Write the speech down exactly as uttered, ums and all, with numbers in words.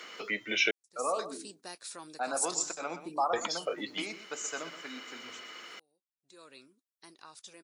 biblische يا راجل انا بص انا ممكن ما اعرفش انام في البيت بس انام في في المستشفى.